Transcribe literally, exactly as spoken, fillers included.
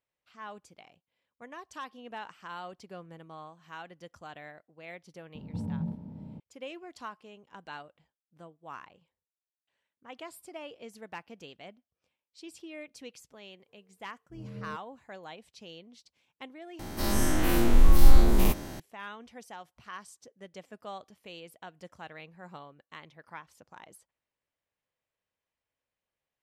how today. We're not talking about how to go minimal, how to declutter, where to donate your stuff. Today, we're talking about the why. My guest today is Rebecca David. She's here to explain exactly how her life changed and really found herself past the difficult phase of decluttering her home and her craft supplies.